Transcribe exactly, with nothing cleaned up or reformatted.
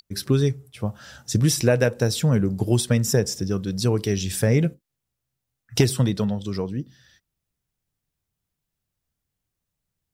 exploser, tu vois. C'est plus l'adaptation et le growth mindset, c'est-à-dire de dire, OK, j'ai fail. Quelles sont les tendances d'aujourd'hui?